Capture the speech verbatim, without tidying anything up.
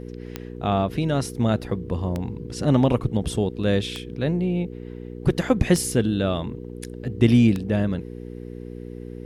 آه في ناس ما تحبهم، بس أنا مرة كنت مبسوط. ليش؟ لأني كنت أحب حس الدليل دائما.